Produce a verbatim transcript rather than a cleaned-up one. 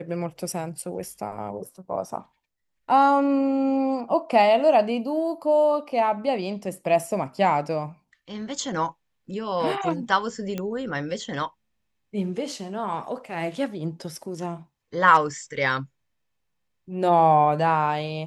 avrebbe molto senso questa, questa cosa. Um, ok, allora deduco che abbia vinto Espresso Macchiato. E invece no, io Ah, puntavo su di lui, ma invece no. invece no. Ok, chi ha vinto, scusa? L'Austria. No, dai.